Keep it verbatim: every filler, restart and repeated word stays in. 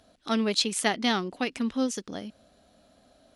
on which he sat down quite composedly.